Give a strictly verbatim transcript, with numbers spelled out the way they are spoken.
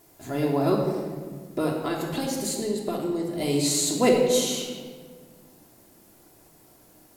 Very well, but I've replaced the snooze button with a switch.